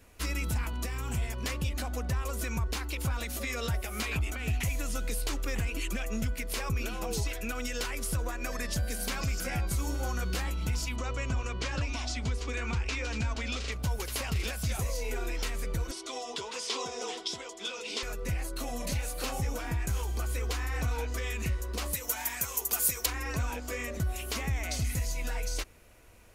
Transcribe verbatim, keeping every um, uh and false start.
Titty top down, half naked, couple dollars in my pocket, finally feel like I made it. Haters looking stupid, ain't nothing you can tell me. I'm shitting on your life, so I know that you can smell me. Tattoo on her back, and she rubbing on her belly. She whispered in my ear, now we looking for a telly. Let's go. She said she only dance and go to school, go to school. Trip, look here, that's cool, that's cool. Bust it wide open, bust it wide open, bust it wide open, bust it wide open. Yeah, she said she likes.